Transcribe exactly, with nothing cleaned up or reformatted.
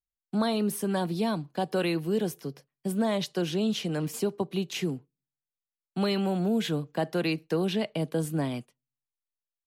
Моим сыновьям, которые вырастут, зная, что женщинам все по плечу. Моему мужу, который тоже это знает.